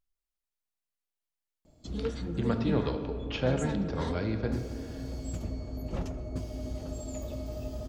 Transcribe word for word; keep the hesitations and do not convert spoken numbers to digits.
Il mattino dopo, Cheryl trova Haven